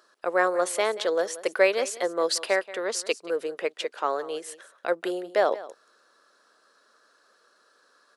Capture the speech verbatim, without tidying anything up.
Around Los Angeles, the greatest and most characteristic moving picture colonies are being built.